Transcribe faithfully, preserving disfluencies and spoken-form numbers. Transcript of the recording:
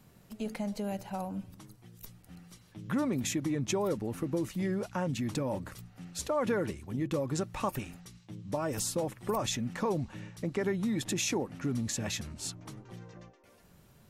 you can do at home. Grooming should be enjoyable for both you and your dog. Start early when your dog is a puppy. Buy a soft brush and comb and get her used to short grooming sessions.